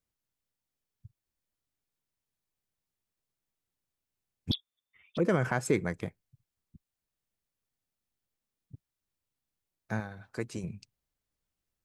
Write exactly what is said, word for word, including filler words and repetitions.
เฮ้ยแต่มันคลาสสิกนะแกอ่าก็จริง